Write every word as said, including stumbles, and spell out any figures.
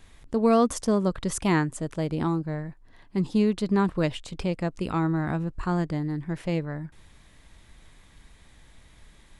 The world still looked askance at Lady Ongar, and Hugh did not wish to take up the armour of a paladin in her favour.